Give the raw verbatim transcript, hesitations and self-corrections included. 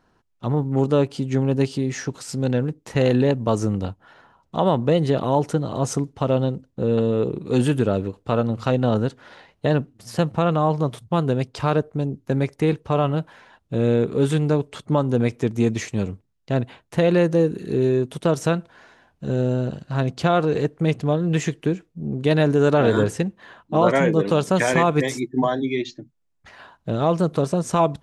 Ama buradaki cümledeki şu kısım önemli. T L bazında. Ama bence altın asıl paranın e, özüdür abi. Paranın kaynağıdır. Yani sen paranı altında tutman demek kar etmen demek değil. Paranı e, özünde tutman demektir diye düşünüyorum. Yani T L'de e, tutarsan e, hani kar etme ihtimalin düşüktür. Genelde zarar Aha, edersin. zarar Altında ederim. tutarsan Kâr etme sabit. ihtimalini geçtim. E, altında tutarsan sabit